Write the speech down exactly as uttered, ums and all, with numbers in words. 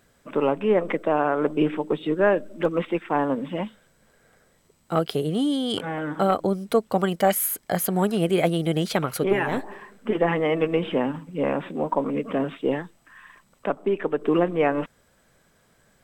Satu lagi yang kita lebih fokus juga domestic violence ya. Oke, ini uh, uh, untuk komunitas uh, semuanya ya, tidak hanya Indonesia maksudnya ya? Tidak hanya Indonesia, ya semua komunitas ya. Tapi kebetulan yang